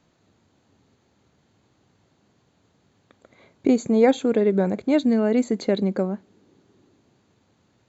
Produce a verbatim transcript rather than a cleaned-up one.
песня я шура ребенок нежный лариса черникова